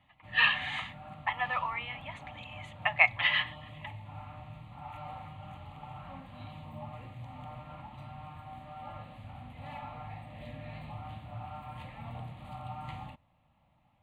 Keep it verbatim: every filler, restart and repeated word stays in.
Another Oreo? Yes, please. Okay.